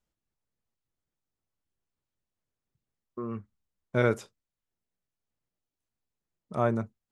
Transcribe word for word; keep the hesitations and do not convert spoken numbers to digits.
Hı. Evet. Aynen.